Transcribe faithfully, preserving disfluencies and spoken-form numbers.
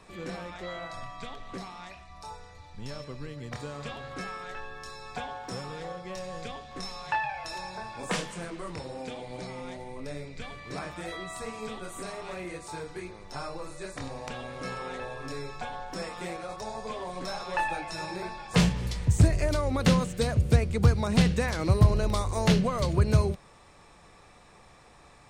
Should I cry? Don't cry. Me have a ring it down. Don't cry. Don't cry again. Don't cry. On September morning, life didn't seem the same way it should be. I was just mourning, thinking of all the wrong that was done to me. Sitting on my doorstep, thinking with my head down, alone in my own world with no